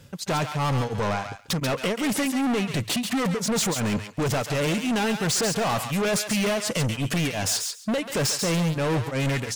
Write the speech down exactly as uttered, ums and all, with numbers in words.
Stamps dot com mobile app to mail everything you need to keep your business running with up to eighty-nine percent off U S P S and U P S. Make the same no-brainer decision.